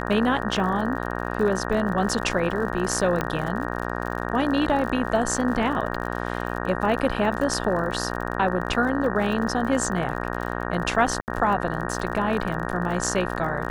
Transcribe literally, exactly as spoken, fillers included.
May not John, who has been once a traitor, be so again? Why need I be thus endowed? If I could have this horse, I would turn the reins on his neck, and trust Providence to guide him for my safeguard.